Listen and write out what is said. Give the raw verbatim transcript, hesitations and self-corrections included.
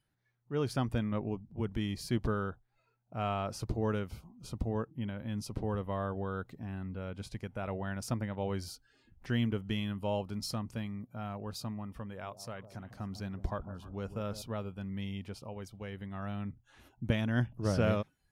really something that would would be super uh, supportive, support you know, in support of our work, and uh, just to get that awareness. Something I've always dreamed of, being involved in something uh, where someone from the outside kind of comes in and partners with us, rather than me just always waving our own banner. Right. So